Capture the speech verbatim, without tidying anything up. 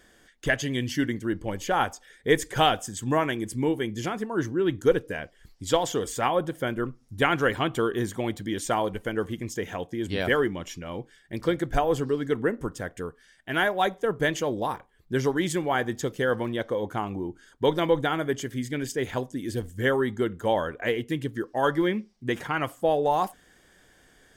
catching and shooting three-point shots. It's cuts, it's running, it's moving. DeJounte Murray is really good at that. He's also a solid defender. DeAndre Hunter is going to be a solid defender if he can stay healthy, as yeah. we very much know. And Clint Capella is a really good rim protector. And I like their bench a lot. There's a reason why they took care of Onyeka Okongwu. Bogdan Bogdanovic, if he's going to stay healthy, is a very good guard. I think if you're arguing, they kind of fall off.